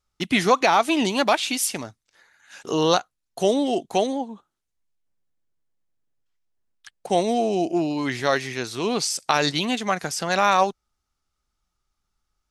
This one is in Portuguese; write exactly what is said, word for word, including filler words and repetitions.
Felipe jogava em linha baixíssima. Lá- com o, com o, com o, o Jorge Jesus, a linha de marcação era alta.